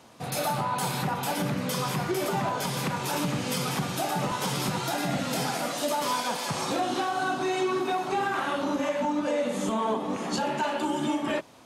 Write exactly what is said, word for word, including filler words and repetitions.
Eu já lavei o meu carro, regulei o som, já tá tudo preparado.